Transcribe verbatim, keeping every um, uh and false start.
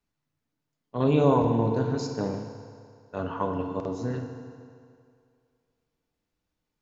آیا آماده هستند در حال حاضر؟